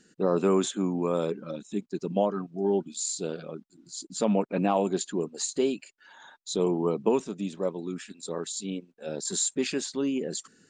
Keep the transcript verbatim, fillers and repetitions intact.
There are those who uh, uh, think that the modern world is uh, somewhat analogous to a mistake. So uh, both of these revolutions are seen uh, suspiciously as